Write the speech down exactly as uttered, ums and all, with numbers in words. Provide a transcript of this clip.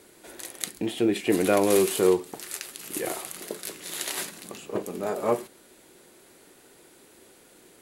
instantly stream and download, so yeah. Let's open that up.